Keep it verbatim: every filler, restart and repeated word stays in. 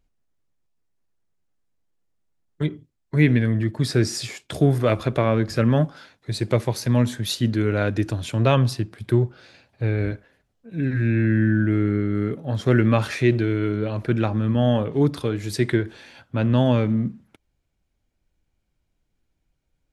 Oui, oui, mais donc du coup, ça, je trouve après paradoxalement que c'est pas forcément le souci de la détention d'armes, c'est plutôt euh, le, en soi le marché de un peu de l'armement euh, autre. Je sais que maintenant, euh,